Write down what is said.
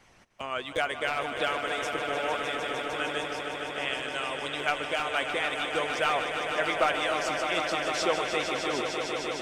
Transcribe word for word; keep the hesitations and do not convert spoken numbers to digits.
Uh, you got a guy who dominates the ball in Clemens, and uh, when you have a guy like that and he goes out, everybody else is itching to show what they can do.